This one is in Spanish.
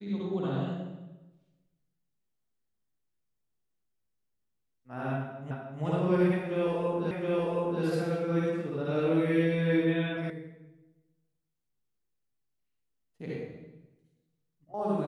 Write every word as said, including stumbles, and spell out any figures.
Qué locura, ¿eh? Nada, muy buen ejemplo, ejemplo de saber de disfrutar de lo que viene. Sí, muy buen